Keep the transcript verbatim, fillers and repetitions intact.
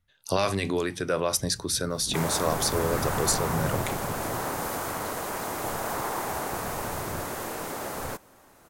Hlavne kvôli teda vlastnej skúsenosti musel absolvovať za posledné roky.